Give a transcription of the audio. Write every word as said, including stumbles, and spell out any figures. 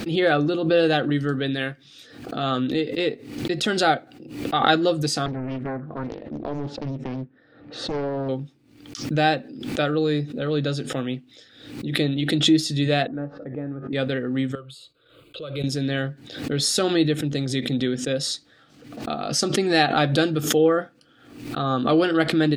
hear a little bit of that reverb in there. Um, it, it it turns out I love the sound of reverb on almost anything, so that that really that really does it for me. You can you can choose to do that mess again with the other reverbs plugins in there. There's so many different things you can do with this. Uh, something that I've done before, um, I wouldn't recommend it